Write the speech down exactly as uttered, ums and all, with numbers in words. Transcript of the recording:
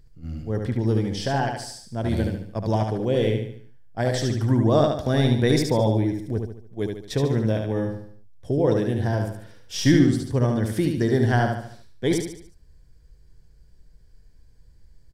mm. where people living in shacks, not even a block away. I actually grew up playing baseball with, with, with children that were poor. They didn't have shoes to put on their feet. They didn't have base